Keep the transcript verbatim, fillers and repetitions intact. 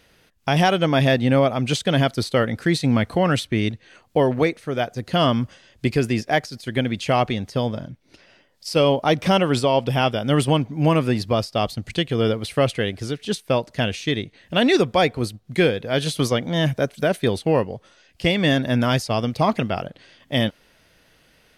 I had it in my head, you know what, I'm just going to have to start increasing my corner speed or wait for that to come because these exits are going to be choppy until then. So I'd kind of resolved to have that. And there was one one of these bus stops in particular that was frustrating because it just felt kind of shitty. And I knew the bike was good. I just was like, nah, that, that feels horrible. Came in and I saw them talking about it. And